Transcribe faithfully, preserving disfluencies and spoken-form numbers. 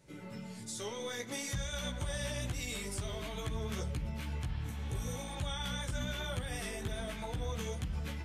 So wake me up when it's all over.